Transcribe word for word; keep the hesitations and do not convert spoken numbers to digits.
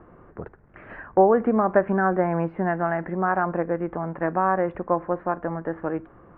sport. O ultimă pe final de emisiune, domnule primar, am pregătit o întrebare. Știu că au fost foarte multe solicitări